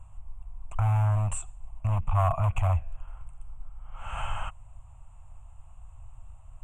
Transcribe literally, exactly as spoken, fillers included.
And new part, okay.